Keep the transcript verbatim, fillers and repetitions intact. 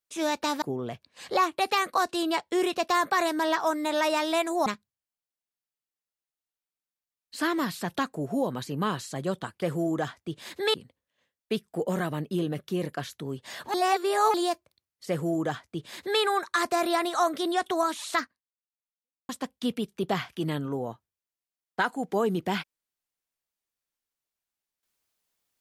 syötävä kulle. Lähdetään kotiin ja yritetään paremmalla onnella jälleen huomenna. Samassa Taku huomasi maassa jotakin, huudahti. Min? Pikku oravan ilme kirkastui. Levioljet, se huudahti. Minun ateriani onkin jo tuossa. Vasta kipitti pähkinän luo. Taku poimi pähkinän.